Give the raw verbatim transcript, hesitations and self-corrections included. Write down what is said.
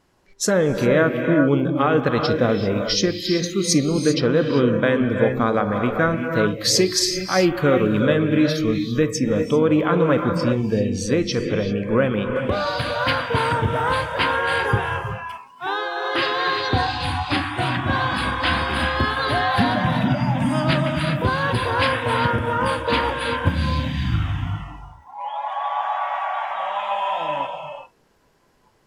S-a încheiat cu un alt recital de excepție susținut de celebrul band vocal american Take Six, ai cărui membri sunt deținătorii a numai puțin de zece premii Grammy.